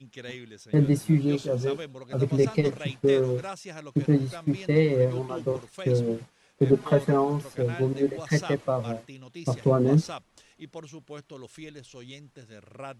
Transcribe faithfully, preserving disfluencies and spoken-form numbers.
Increíble, señor. Des sujets avec, avec lesquels tu peux, tu peux discuter. On a donc que, que de préférence, vaut mieux les traiter par, par toi-même.